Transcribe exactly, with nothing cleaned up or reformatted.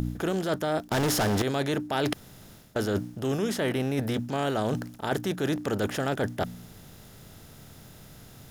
विक्रम जाता आनी सांजे मागीर पालखी वाजत दोनूय सायडींनी दीपमाळ लावन आरती करीत प्रदक्षिणा काडटा।